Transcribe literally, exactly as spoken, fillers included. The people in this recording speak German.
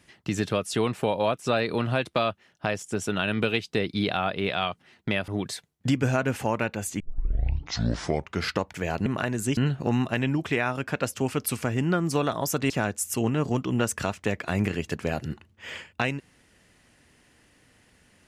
Die Situation vor Ort sei unhaltbar, heißt es in einem Bericht der I A E A. Mehr Hut. Die Behörde fordert, dass die sofort gestoppt werden. Eine Sicht, um eine nukleare Katastrophe zu verhindern, solle außerdem die Sicherheitszone rund um das Kraftwerk eingerichtet werden. Ein